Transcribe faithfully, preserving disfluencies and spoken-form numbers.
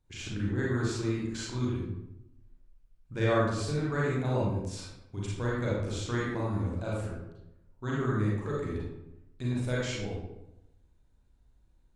should be rigorously excluded. They are disintegrating elements which break up the straight line of effort, rendering it crooked, ineffectual,